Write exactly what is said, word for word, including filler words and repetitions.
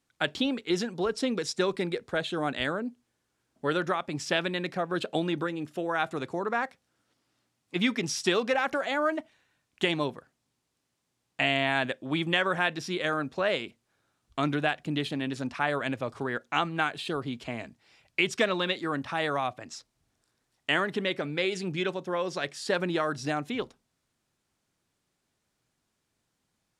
a team isn't blitzing but still can get pressure on Aaron, where they're dropping seven into coverage, only bringing four after the quarterback, if you can still get after Aaron, game over. And we've never had to see Aaron play under that condition in his entire N F L career. I'm not sure he can. It's going to limit your entire offense. Aaron can make amazing, beautiful throws like seventy yards downfield.